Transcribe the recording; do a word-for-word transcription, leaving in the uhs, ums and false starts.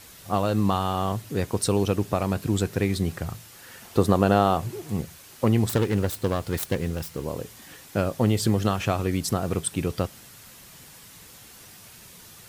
ale má jako celou řadu parametrů, ze kterých vzniká. To znamená, oni museli investovat, vy jste investovali. Oni si možná šáhli víc na evropský dotace.